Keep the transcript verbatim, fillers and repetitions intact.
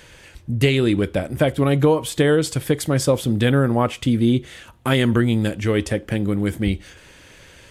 daily with that. In fact, when I go upstairs to fix myself some dinner and watch T V, I am bringing that Joyetech Penguin with me.